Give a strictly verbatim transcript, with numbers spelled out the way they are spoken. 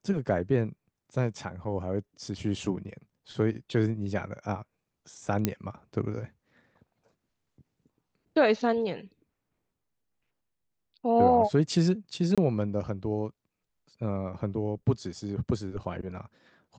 这个改变在产后还会持续数年，所以就是你讲的啊，三年嘛，对不对？对，三年。哦。对啊，所以其实其实我们的很多呃很多不只是不只是怀孕啊，